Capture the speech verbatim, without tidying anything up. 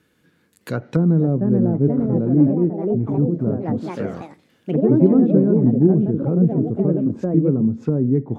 קטן עליו לנווט חללית מחוץ לאטמוספירה. מכיוון שהיה דיבור שאחד משותפיו של סטיב על המסע יהיה כוכב